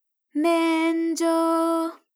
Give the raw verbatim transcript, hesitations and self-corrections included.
免除